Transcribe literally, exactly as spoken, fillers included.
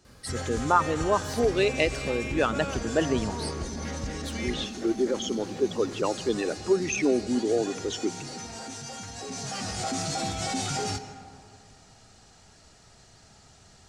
Cette marée noire pourrait être due à un acte de malveillance. Oui, le déversement du pétrole qui a entraîné la pollution au goudron de presque tout.